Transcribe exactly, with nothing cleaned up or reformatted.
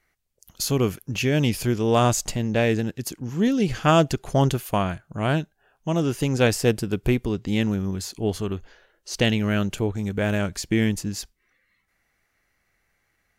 sort of journey through the last ten days, and it's really hard to quantify, right? One of the things I said to the people at the end when we were all sort of standing around talking about our experiences